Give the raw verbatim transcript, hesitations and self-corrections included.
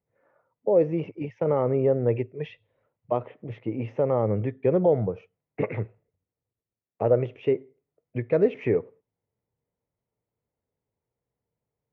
O İh- İhsan Ağa'nın yanına gitmiş. Bakmış ki İhsan Ağa'nın dükkanı bomboş. Adam hiçbir şey, dükkanda hiçbir şey yok.